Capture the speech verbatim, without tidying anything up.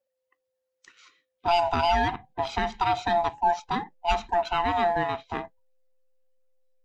A l'interior, els seus tres són de fusta i es conserven en bon estat.